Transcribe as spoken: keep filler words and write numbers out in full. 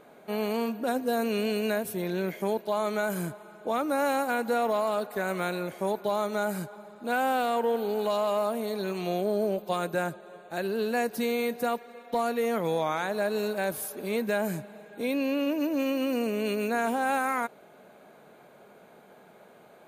لينبذن في الحطمة وما أدراك ما الحطمة نار الله الموقدة التي تطلع على الأفئدة إنها